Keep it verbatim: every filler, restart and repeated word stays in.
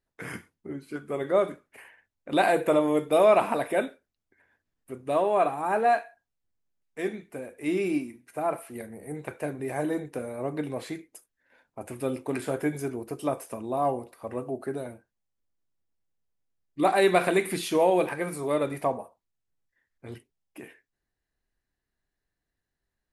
مش الدرجة دي. لا، انت لما بتدور على كلب بتدور على انت ايه بتعرف، يعني انت بتعمل ايه. هل انت راجل نشيط هتفضل كل شويه تنزل وتطلع تطلعه وتخرجه كده؟ لا، يبقى خليك في الشواء والحاجات الصغيره دي طبعا.